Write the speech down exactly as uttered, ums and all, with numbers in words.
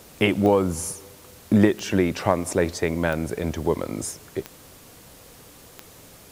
it was literally translating men's into women's. It